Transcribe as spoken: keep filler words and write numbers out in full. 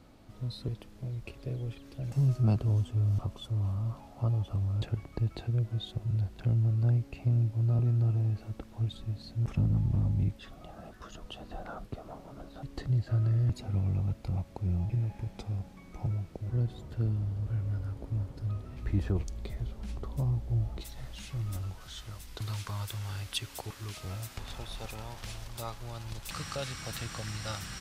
콘서트에 조금 기대고 싶다는 흥금에도 오준 박수와 환호성을 절대 찾아볼 수 없는 젊은 나이킹 보나 우리나라에서도 볼 수 있음. 불안한 마음이 중년의 부족 최대한 함께 먹으면서 이트니산에 자러 올라갔다 왔고요. 이것부터 퍼먹고 레스트 얼마나 고맙던지 비숍 계속 토하고 기댈 수 있는 곳이 없던 방방아도 많이 찍고 부르고 설사를 하고 낙오한 끝까지 버틸 겁니다.